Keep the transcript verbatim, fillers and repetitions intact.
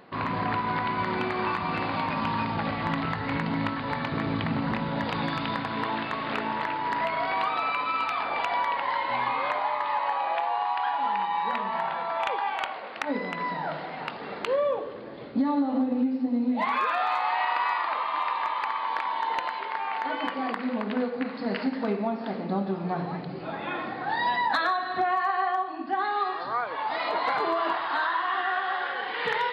Y'all know Whitney Houston in here? I just gotta give him a real quick touch. Just wait one second, don't do nothing. I found out what I